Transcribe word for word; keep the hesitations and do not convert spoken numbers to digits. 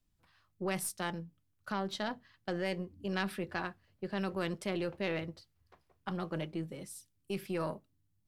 Western culture, but then in Africa, you cannot go and tell your parent, I'm not going to do this. If you're